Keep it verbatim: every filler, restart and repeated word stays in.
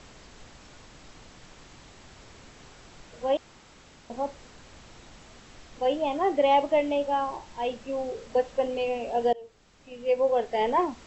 वही बहुत वही है ना, ग्रैब करने का आईक्यू बचपन में अगर चीजें वो करता है ना,